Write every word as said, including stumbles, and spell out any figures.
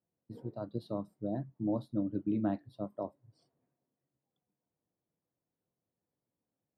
This with other software, most notably Microsoft Office.